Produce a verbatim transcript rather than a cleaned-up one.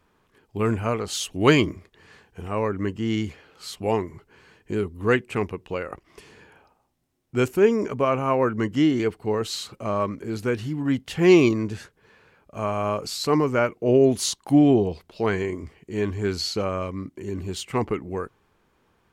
learned how to swing, and Howard McGhee swung. He's a great trumpet player. The thing about Howard McGhee, of course, um, is that he retained uh, some of that old school playing in his um, in his trumpet work.